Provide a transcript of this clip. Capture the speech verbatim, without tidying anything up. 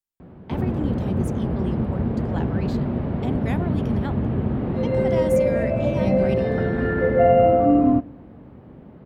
Everything you type is equally important to collaboration, and Grammarly can help. Think of it as your A I writing partner.